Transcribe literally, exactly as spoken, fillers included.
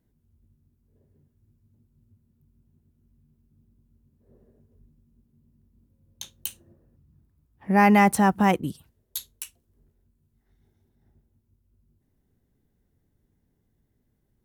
Rana ta faɗi.